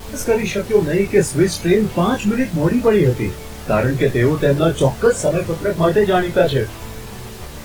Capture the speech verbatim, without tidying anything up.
કરી શક્યો નહીં કે સ્વિસ ટ્રેન પાંચ મિનિટ મોડી પડી હતી, કારણ કે તેઓ તેમના ચોક્કસ સમયપત્રક માટે જાણીતા છે.